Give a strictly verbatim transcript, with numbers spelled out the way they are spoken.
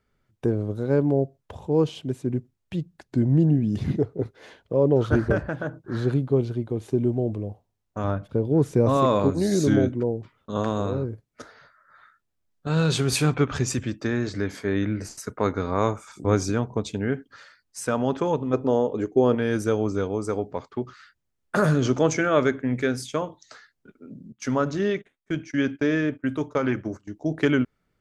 T'es vraiment proche, mais c'est le pic de minuit. Oh non, je rigole. Je rigole, je rigole. C'est le Mont Blanc. Ouais. Frérot, c'est assez Oh, connu, le Mont zut. Blanc. Ah. Ouais. Ah, je me suis un peu précipité, je l'ai fait, il, c'est pas grave. Vas-y, on continue. C'est à mon tour maintenant. Du coup, on est zéro zéro zéro partout. Je continue avec une question. Tu m'as dit que tu étais plutôt calé bouffe. Du coup, quel est